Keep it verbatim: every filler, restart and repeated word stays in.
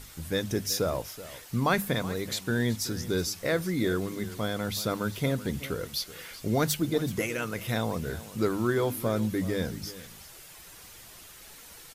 vent itself. My family experiences this every year when we plan our summer camping trips. Once we get a date on the calendar, the real fun begins.